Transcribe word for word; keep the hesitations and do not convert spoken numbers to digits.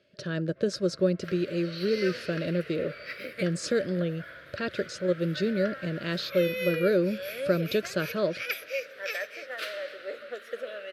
time that this was going to be a really fun interview, and certainly Patrick Sullivan Junior and Ashley LaRue from Jigsaw Health